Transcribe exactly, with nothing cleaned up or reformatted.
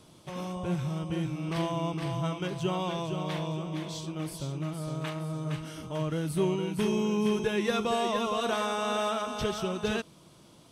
به همین نام همه جا میشناسنم. آرزون بوده یه بارم که شده